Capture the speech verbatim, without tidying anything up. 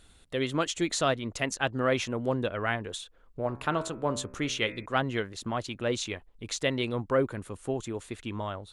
There is much to excite intense admiration and wonder around us. One cannot at once appreciate the grandeur of this mighty glacier, extending unbroken for forty or fifty miles.